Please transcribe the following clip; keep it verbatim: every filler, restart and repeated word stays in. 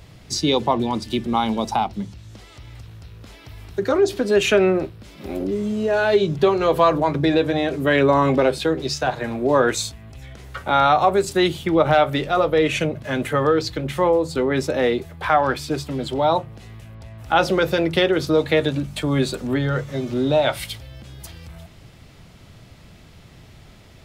The C E O probably wants to keep an eye on what's happening. The gunner's position, yeah, I don't know if I'd want to be living in it very long, but I've certainly sat in worse. Uh, obviously, he will have the elevation and traverse controls. There is a power system as well. Azimuth indicator is located to his rear and left.